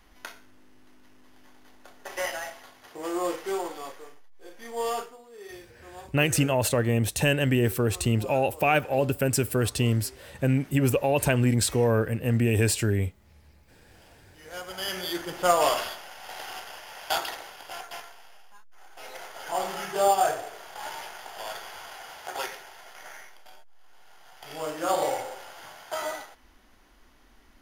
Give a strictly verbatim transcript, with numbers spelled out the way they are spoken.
I'm really feeling nothing. If you want to leave. nineteen All-Star games, ten N B A first teams, all five all-defensive first teams, and he was the all-time leading scorer in N B A history. Do you have a name that you can tell us? How did you die? Like, what, yellow?